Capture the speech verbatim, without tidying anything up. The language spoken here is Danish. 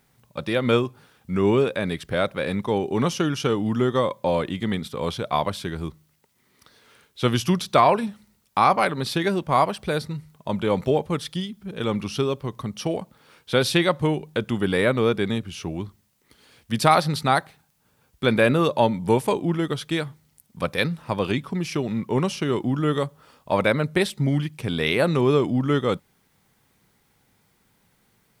og dermed noget af en ekspert, hvad angår undersøgelse af ulykker og ikke mindst også arbejdssikkerhed. Så hvis du til daglig arbejder med sikkerhed på arbejdspladsen, om det er ombord på et skib, eller om du sidder på et kontor, så er jeg sikker på, at du vil lære noget af denne episode. Vi tager os en snak, blandt andet om, hvorfor ulykker sker, hvordan Havarikommissionen undersøger ulykker, og hvordan man bedst muligt kan lære noget af ulykker.